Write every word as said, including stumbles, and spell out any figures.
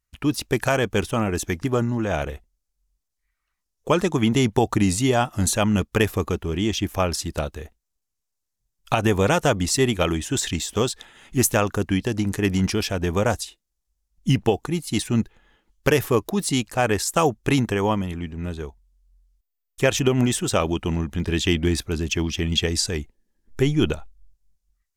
virtuți pe care persoana respectivă nu le are. Cu alte cuvinte, ipocrizia înseamnă prefăcătorie și falsitate. Adevărata biserică a lui Iisus Hristos este alcătuită din credincioși adevărați. Ipocriții sunt prefăcuții care stau printre oamenii lui Dumnezeu. Chiar și Domnul Iisus a avut unul printre cei doisprezece ucenici ai săi, pe Iuda.